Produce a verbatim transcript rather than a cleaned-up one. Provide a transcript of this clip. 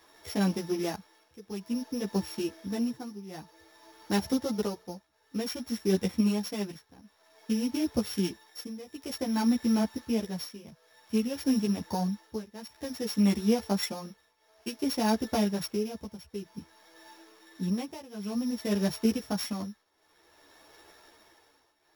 ξέραν τη δουλειά και που εκείνη την εποχή δεν είχαν δουλειά. Με αυτόν τον τρόπο, μέσω της βιοτεχνίας έβρισκαν. Η ίδια εποχή συνδέθηκε στενά με την άτυπη εργασία, κυρίως των γυναικών που εργάστηκαν σε συνεργεία φασών ή και σε άτυπα εργαστήρια από το σπίτι. Γυναίκα εργαζόμενη σε εργαστήρι φασών